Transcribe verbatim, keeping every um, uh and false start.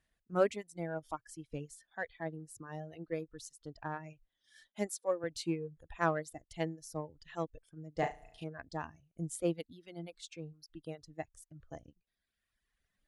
Modred's narrow, foxy face, heart-hiding smile, and grey, persistent eye. Henceforward, too, the powers that tend the soul to help it from the death that cannot die, and save it even in extremes, began to vex and plague.